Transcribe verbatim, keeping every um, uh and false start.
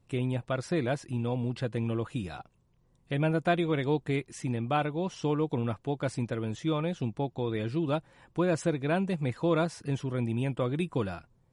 pequeñas parcelas y no mucha tecnología. El mandatario agregó que, sin embargo, solo con unas pocas intervenciones, un poco de ayuda, puede hacer grandes mejoras en su rendimiento agrícola.